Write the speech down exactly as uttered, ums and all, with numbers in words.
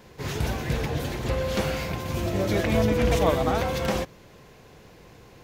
Itu yang diminta kok, kan?